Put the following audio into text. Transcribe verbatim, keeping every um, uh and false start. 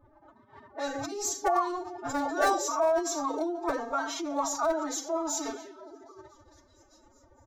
At this point, the girl's eyes were open, but she was unresponsive.